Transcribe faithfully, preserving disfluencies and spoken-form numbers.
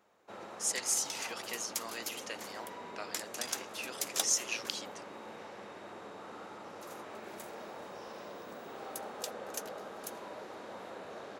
Celles-ci furent quasiment réduites à néant par une attaque des Turcs seldjoukides.